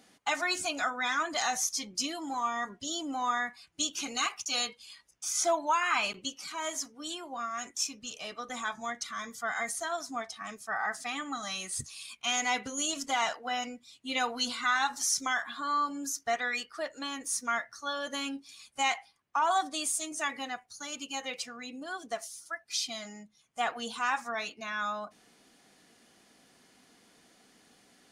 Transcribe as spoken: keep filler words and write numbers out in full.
everything around us to do more, be more, be connected. So why? Because we want to be able to have more time for ourselves, more time for our families. And I believe that when, you know, we have smart homes, better equipment, smart clothing, that all of these things are going to play together to remove the friction that we have right now.